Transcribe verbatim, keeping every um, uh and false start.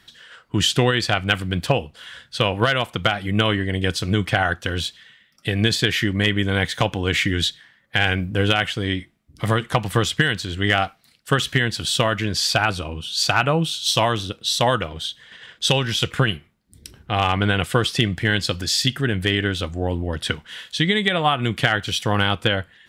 whose stories have never been told. So right off the bat, you know you're going to get some new characters in this issue, maybe the next couple issues. And there's actually a couple first appearances. We got first appearance of Sergeant Sazos, Sados, Sars, Sardos, Soldier Supreme. Um, and then a first team appearance of the Secret Invaders of World War Two. So you're going to get a lot of new characters thrown out there.